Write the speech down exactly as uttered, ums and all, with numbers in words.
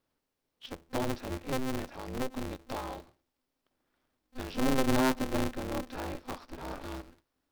Ze pant hem in met haar lokkende taal. En zonder na te denken loopt hij achter haar aan.